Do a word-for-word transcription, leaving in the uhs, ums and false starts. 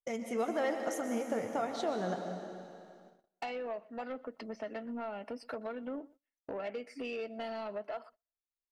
انتي واخدة بالك اصلا ان هي طريقتها وحشة ولا لا؟ ايوه، في مره كنت بسلمها تاسك برضو، وقالت لي ان انا بتاخر.